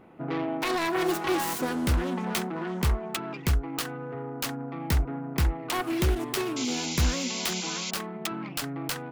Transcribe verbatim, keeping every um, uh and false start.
All I want is peace of mind. Every little thing I find.